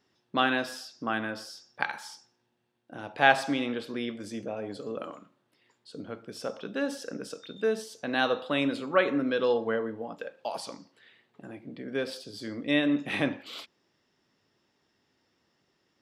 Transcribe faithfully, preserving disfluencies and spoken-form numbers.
minus, minus, pass. Uh, pass meaning just leave the z-values alone. So I'm going to hook this up to this and this up to this, and now the plane is right in the middle where we want it. Awesome. And I can do this to zoom in, and